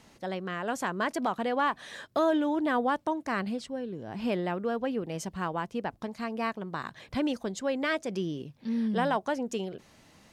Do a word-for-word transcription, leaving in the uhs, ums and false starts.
อะไรมาเราสามารถจะบอกเขาได้ว่าเออรู้นะว่าต้องการให้ช่วยเหลือเห็นแล้วด้วยว่าอยู่ในสภาวะที่แบบค่อนข้างยากลำบากถ้ามีคนช่วยน่าจะดีแล้วเราก็จริงๆ